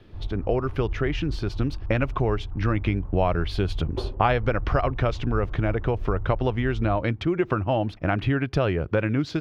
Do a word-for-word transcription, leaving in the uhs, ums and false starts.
and odor filtration systems, and of course, drinking water systems. I have been a proud customer of Kinetico for a couple of years now in two different homes, and I'm here to tell you that a new system